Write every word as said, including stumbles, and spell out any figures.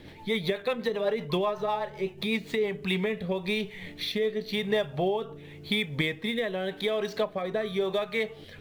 ये यकम जनवरी दो हज़ार इक्कीस से इम्प्लीमेंट होगी। शेख रशीद ने बहुत ही बेहतरीन ऐलान किया और इसका फ़ायदा ये होगा कि